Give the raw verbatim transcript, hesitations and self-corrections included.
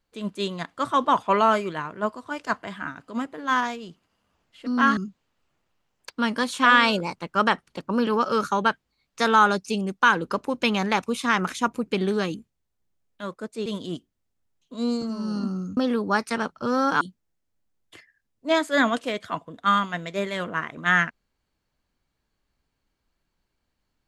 จริงๆอะก็เขาบอกเขารออยู่แล้วเราก็ค่อยกลับไปหาก็ไม่เป็นไรใช่อืมปะมันก็เอใช่แหละอแต่ก็แบบแต่ก็ไม่รู้ว่าเออเขาแบบจะรอเราจริงหรือเปล่าหรือก็พูดไปงั้นแหละผู้ชายมักชอบพูดไปเรื่อยเออก็จริงอีกอือืมมไม่รู้ว่าจะแบบเออเนี่ยแสดงว่าเคสของคุณอ้อมมันไม่ได้เลวร้ายมาก